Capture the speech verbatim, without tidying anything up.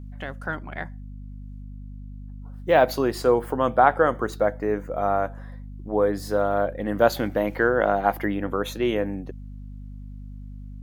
of current wear? Yeah, absolutely. So from a background perspective, uh, was uh, an investment banker uh, after university, and